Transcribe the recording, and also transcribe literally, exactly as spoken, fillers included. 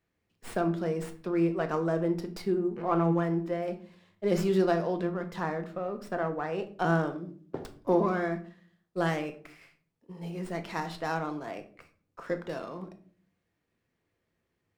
someplace three, like eleven to two on a Wednesday. And it's usually like older retired folks that are white, um, or like niggas that cashed out on like crypto.